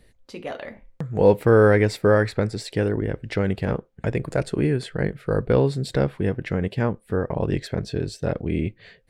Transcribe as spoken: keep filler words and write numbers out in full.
together? Well, for I guess for our expenses together, we have a joint account. I think that's what we use, right? For our bills and stuff, we have a joint account for all the expenses that we